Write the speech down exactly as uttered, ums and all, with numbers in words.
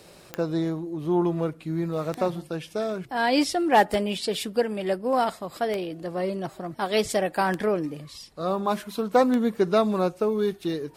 کله زوړ عمر کې وینو هغه تاسو ته شته؟ ایسم راته نشته، شکر مې لګو اخو خدای دوايي نه خورم، هغه سره کنټرول دی. ماشو سلطان بیبي که دا مناته وي چې